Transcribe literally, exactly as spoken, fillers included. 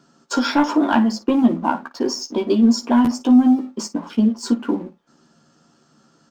Zur Schaffung eines Binnenmarktes der Dienstleistungen ist noch viel zu tun.